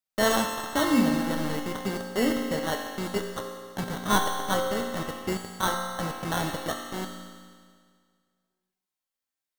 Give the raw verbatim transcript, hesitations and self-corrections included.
There are some non-generally uses that like qubits and the hard ciphers and the truth type and the command of lectures.